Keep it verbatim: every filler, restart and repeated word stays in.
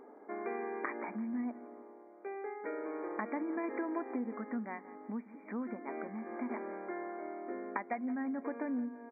当たり前。当たり前と思っていることがもしそうでなくなったら、当たり前のことに